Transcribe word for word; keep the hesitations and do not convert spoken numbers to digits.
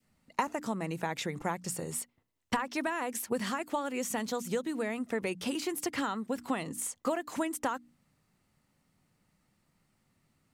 ethical manufacturing practices. Pack your bags with high-quality essentials you'll be wearing for vacations to come with Quince. Go to quince dot com.